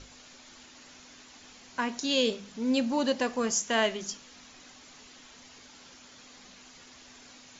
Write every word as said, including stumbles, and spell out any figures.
Окей, не буду такое ставить.